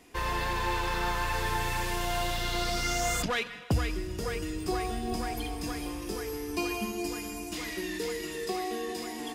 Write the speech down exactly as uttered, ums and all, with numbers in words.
Break, break, break, break, break, break, break, break, break, break, break.